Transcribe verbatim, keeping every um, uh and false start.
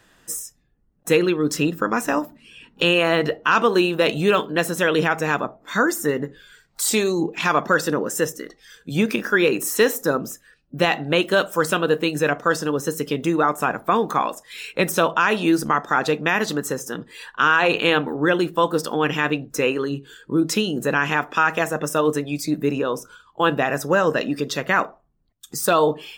daily routine for myself. And I believe that you don't necessarily have to have a person to have a personal assistant. You can create systems that make up for some of the things that a personal assistant can do outside of phone calls. And so I use my project management system. I am really focused on having daily routines, and I have podcast episodes and YouTube videos on that as well that you can check out. So